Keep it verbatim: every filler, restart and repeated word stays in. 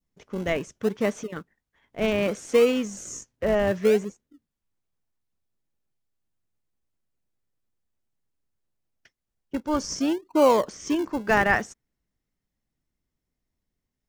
com dez. Porque assim, ó, é, seis uh, vezes... Tipo, cinco, cinco garagens...